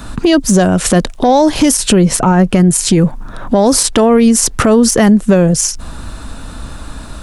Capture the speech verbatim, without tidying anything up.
We observe that all histories are against you, all stories, prose and verse.